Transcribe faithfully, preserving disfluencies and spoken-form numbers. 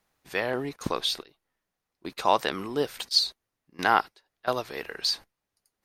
Very closely. We call them lifts, not elevators.